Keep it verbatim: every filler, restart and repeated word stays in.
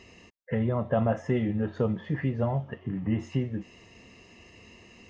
Ayant amassé une somme suffisante, il décide